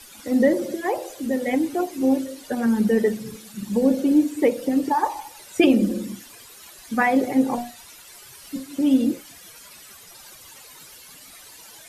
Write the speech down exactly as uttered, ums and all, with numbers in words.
In this slide, the length of both uh, the both these sections are same, while an tree